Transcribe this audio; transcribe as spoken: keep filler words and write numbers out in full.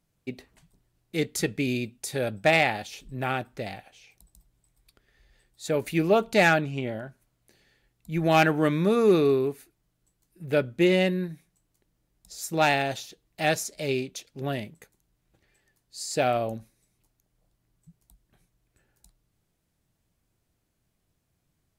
it to be to bash, not dash. So if you look down here, you want to remove the bin slash sh link. So